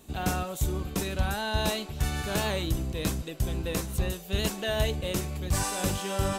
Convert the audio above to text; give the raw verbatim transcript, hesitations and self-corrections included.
ao surtirai, ca interdependențe vedai el cresc ca joc.